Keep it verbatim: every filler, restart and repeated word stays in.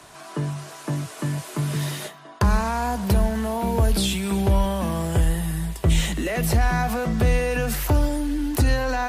I don't know what you want. Let's have a bit of fun till I